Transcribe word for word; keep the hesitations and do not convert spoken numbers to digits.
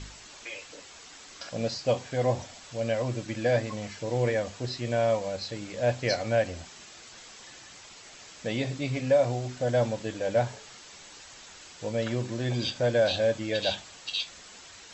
ونستغفره ونعوذ بالله من شرور أنفسنا وسيئات أعمالنا. من يهده الله فلا مضل له ومن يضلل فلا هادي له.